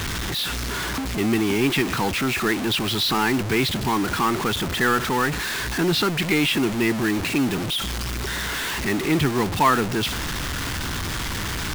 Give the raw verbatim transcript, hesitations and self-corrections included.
In many ancient cultures, greatness was assigned based upon the conquest of territory and the subjugation of neighboring kingdoms. An integral part of this